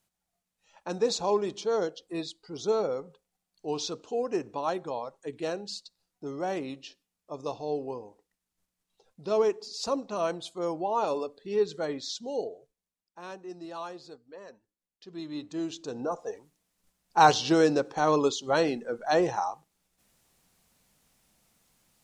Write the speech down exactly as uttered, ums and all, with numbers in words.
And this holy church is preserved or supported by God against the rage of the whole world. Though it sometimes for a while appears very small and in the eyes of men to be reduced to nothing, as during the perilous reign of Ahab,